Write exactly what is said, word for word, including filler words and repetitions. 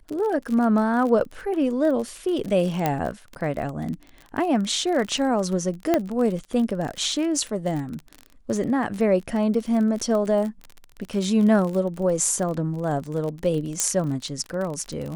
"Look, Mamma, what pretty little feet they have!" cried Ellen. "I am sure Charles was a good boy to think about shoes for them. Was it not very kind of him, Matilda? Because you know little boys seldom love little babies so much as girls do."